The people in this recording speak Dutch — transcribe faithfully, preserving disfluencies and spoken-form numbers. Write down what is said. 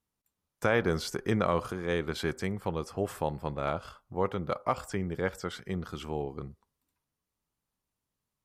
Tijdens de inaugurele zitting van het Hof van vandaag worden de achttien rechters ingezworen.